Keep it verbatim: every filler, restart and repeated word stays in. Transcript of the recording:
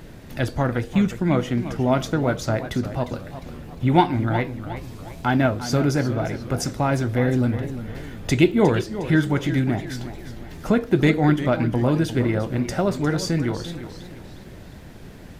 as part of a huge promotion to launch their website to the public. You want one, right? I know, so does everybody, but supplies are very limited. To get yours, here's what you do next. Click the big orange button below this video and tell us where to send yours.